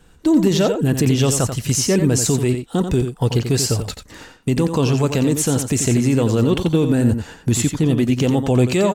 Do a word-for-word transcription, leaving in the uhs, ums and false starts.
Donc déjà, l'intelligence artificielle m'a sauvé, un peu, en quelque sorte. Mais donc quand je vois qu'un médecin spécialisé dans un autre domaine me supprime un médicament pour le cœur,